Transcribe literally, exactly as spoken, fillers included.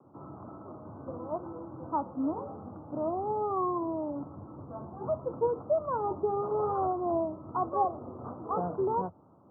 حتمي برو هاتي كوتي ما جواري أبل أصلا